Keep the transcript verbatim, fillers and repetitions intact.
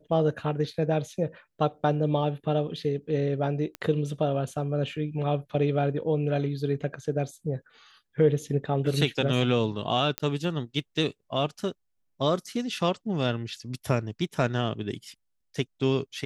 bazı kardeşine dersin ya, bak bende mavi para şey e, bende kırmızı para var, sen bana şu mavi parayı ver diye on lirayla yüz lirayı takas edersin ya. Öyle seni kandırmış Gerçekten biraz. öyle oldu. Aa tabii canım, gitti artı artı yedi şart mı vermişti bir tane? Bir tane abi de iki, tek de o şey